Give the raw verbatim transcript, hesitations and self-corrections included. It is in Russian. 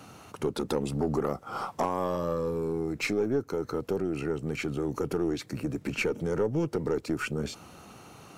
кто-то там с бугра, а человека, который уже, значит, у которого есть какие-то печатные работы, обратившись на